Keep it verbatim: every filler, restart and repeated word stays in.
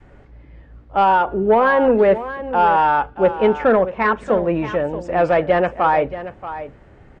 Uh, one with, uh, with internal capsule lesions as identified